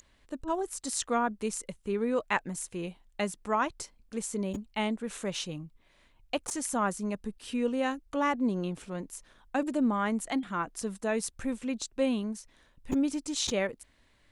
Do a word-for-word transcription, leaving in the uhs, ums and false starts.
The poets described this ethereal atmosphere as bright, glistening, and refreshing, exercising a peculiar, gladdening influence over the minds and hearts of those privileged beings permitted to share it.